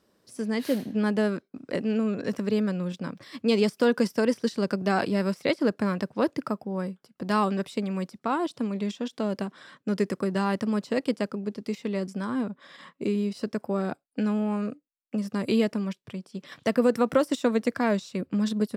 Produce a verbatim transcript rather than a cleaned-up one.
Просто, знаете, надо, э, ну, это время нужно. Нет, я столько историй слышала, когда я его встретила и поняла: так вот ты какой. Типа, да, он вообще не мой типаж там или еще что-то. Но ты такой: да, это мой человек, я тебя как будто тысячу лет знаю и все такое. Но не знаю, и это может пройти. Так и вот вопрос еще вытекающий. Может быть,